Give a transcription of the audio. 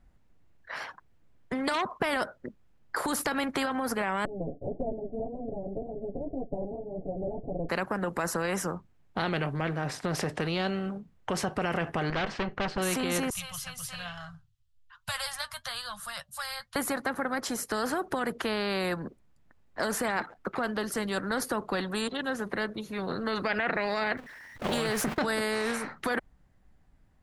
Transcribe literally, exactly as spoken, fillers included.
No, pero justamente íbamos grabando. O sea, nos íbamos grabando nosotros y estábamos mostrando la carretera cuando pasó eso. Ah, menos mal, las- entonces tenían cosas para respaldarse en caso de Sí, que sí, el sí, tipo se sí, sí. pusiera... Pero es lo que te digo, fue, fue de cierta forma chistoso porque, o sea, cuando el señor nos tocó el vidrio, nosotros dijimos, nos van a robar. Y Oh, después, pero